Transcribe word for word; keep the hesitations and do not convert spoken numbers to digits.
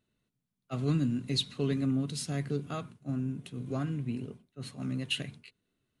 A woman is pulling a motorcycle up onto one wheel performing a trick.